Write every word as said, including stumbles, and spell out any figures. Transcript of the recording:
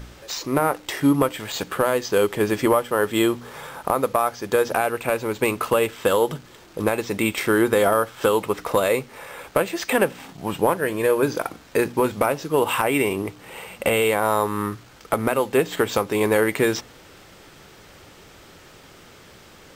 It's not too much of a surprise though, because if you watch my review, on the box it does advertise them as being clay filled, and that is indeed true. They are filled with clay. But I just kind of was wondering, you know, was it was Bicycle hiding a um, a metal disc or something in there? Because